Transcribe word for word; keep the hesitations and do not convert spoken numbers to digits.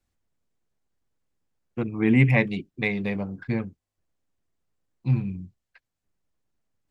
จน very panic ในในบางเครื่องอืม